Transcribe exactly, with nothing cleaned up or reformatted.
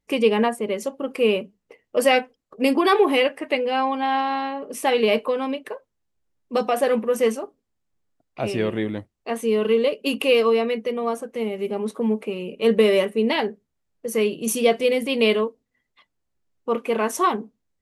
que llegan a hacer eso porque, o sea, ninguna mujer que tenga una estabilidad económica va a pasar un proceso Ha sido que horrible. ha sido horrible y que obviamente no vas a tener, digamos, como que el bebé al final. O sea, y, y si ya tienes dinero, ¿por qué razón?